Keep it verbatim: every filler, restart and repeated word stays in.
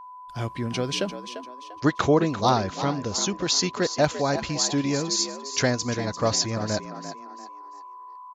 I hope you enjoy the show. Recording live from the super secret F Y P studios, transmitting across the internet.